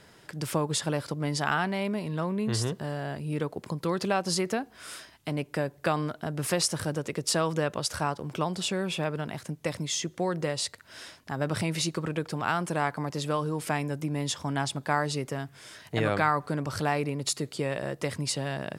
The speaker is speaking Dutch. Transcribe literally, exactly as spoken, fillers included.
De focus gelegd op mensen aannemen in loondienst. Mm-hmm. Uh, hier ook op kantoor te laten zitten. En ik uh, kan uh, bevestigen dat ik hetzelfde heb als het gaat om klantenservice. We hebben dan echt een technisch support desk. Nou, we hebben geen fysieke producten om aan te raken, maar het is wel heel fijn dat die mensen gewoon naast elkaar zitten en ja. elkaar ook kunnen begeleiden in het stukje uh, technische